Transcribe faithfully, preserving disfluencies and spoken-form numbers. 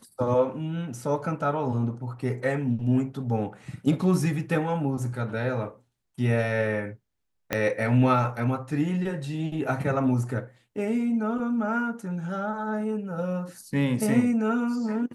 Só, hum, só cantarolando, porque é muito bom. Inclusive, tem uma música dela que é, é, é uma, é uma trilha de aquela música. Ain't no mountain high enough, Sim, ain't sim. no...